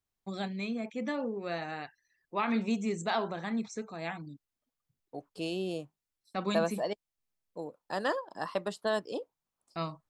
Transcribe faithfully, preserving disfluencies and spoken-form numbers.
مغنية كده و... واعمل فيديوز بقى وبغني بثقة يعني. اوكي. طب طب وانتي؟ اسالك، انا احب اشتغل ايه؟ اه.